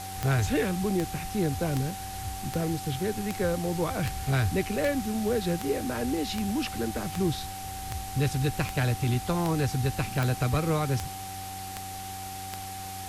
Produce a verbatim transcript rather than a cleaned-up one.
صحيح البنيه التحتيه نتاعنا نتاع المستشفيات هذيك موضوع اخر، لكن الان في المواجهه هذه ما عندناش مشكله نتاع فلوس. الناس بدات تحكي على تيليتون، الناس بدات تحكي على تبرع، ناس